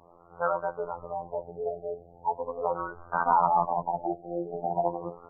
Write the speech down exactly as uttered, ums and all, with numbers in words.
Kalau